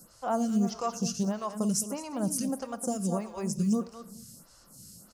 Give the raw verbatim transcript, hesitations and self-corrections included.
אל לנו לשכוח ששכנינו הפלסטינים מנצלים את המצב ורואים בו הזדמנות